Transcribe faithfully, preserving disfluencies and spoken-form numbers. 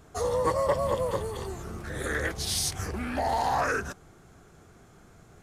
It's my